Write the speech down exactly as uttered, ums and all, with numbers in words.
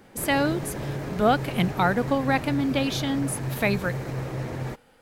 episodes, book and article recommendations, favorite